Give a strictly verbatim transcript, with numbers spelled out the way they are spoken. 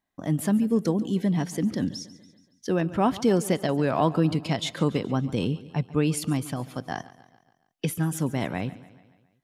and some people don't even have symptoms. So when Professor Dale said that we're all going to catch COVID one day, I braced myself for that. It's not so bad, right?